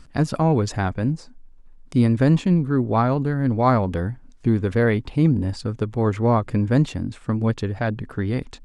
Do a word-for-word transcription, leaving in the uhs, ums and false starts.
As always happens, the invention grew wilder and wilder through the very tameness of the bourgeois conventions from which it had to create.